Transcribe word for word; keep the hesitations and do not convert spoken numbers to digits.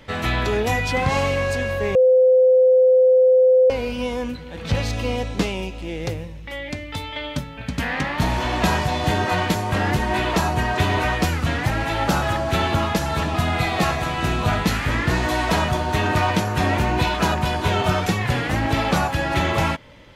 Well, I tried to fade in, I just can't make it.